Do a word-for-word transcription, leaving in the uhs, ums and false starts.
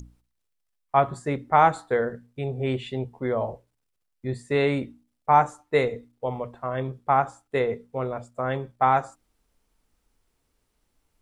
How to say pastor in Haitian Creole? You say paste one more time, paste one last time, paste.